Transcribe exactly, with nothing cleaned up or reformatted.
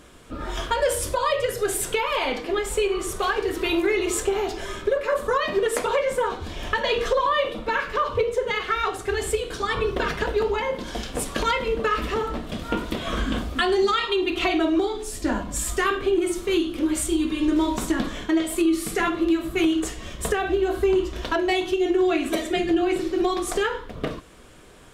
And the spiders were scared. Can I see these spiders being really scared? Look how frightened the spiders are. And they climbed back up into their house. Can I see you climbing back up your web? Climbing back up. And the lightning became a monster, stamping his feet. Can I see you being the monster? And let's see you stamping your feet, stamping your feet and making a noise. Let's make the noise of the monster.